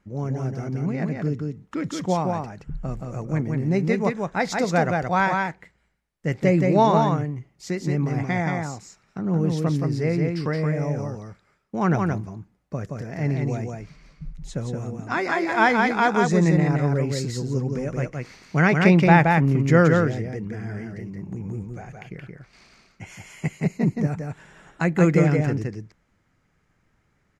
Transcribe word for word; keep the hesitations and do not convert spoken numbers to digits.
One other. I mean, we had a good, good, good squad of uh, women, and they did well. I still got a plaque that they won sitting in my house. I don't know if it was from the Azalea Trail or one of them. But anyway, so I I I was in and out of races a little bit. Like when I came back from New Jersey, I'd been married, and we moved back here. I go down to the